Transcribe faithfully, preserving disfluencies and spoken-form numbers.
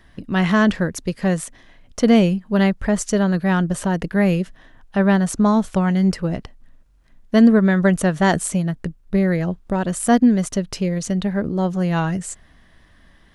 My hand hurts because today, when I pressed it on the ground beside the grave, I ran a small thorn into it. Then the remembrance of that scene at the burial brought a sudden mist of tears into her lovely eyes.